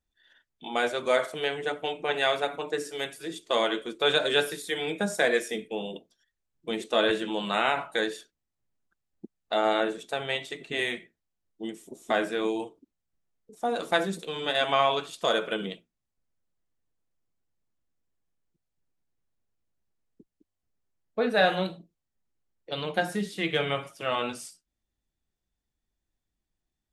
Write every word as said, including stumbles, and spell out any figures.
Mas eu gosto mesmo de acompanhar os acontecimentos históricos. Então, eu já, eu já assisti muita série, assim, com, com histórias de monarcas, ah, justamente que me faz eu... Faz, faz his- é uma aula de história para mim. Pois é, eu, não, eu nunca assisti Game of Thrones.